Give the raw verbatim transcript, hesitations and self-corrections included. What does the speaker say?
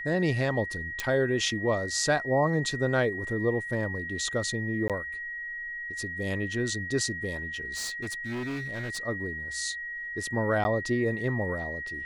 Annie Hamilton, tired as she was, sat long into the night with her little family discussing New York, its advantages and disadvantages, its beauty and its ugliness, its morality and immorality.